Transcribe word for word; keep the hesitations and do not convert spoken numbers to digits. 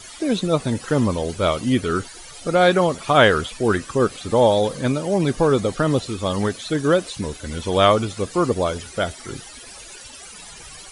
There's nothing criminal about either, but I don't hire sporty clerks at all, and the only part of the premises on which cigarette smoking is allowed is the fertilizer factory.